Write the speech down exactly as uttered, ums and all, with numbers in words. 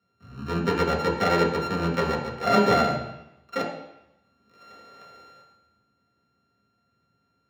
Non doveva portare qualcuno in modo. Ah,